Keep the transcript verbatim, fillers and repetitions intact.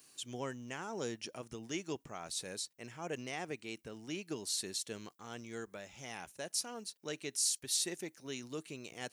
more knowledge of the legal process and how to navigate the legal system on your behalf. That sounds like it's specifically looking at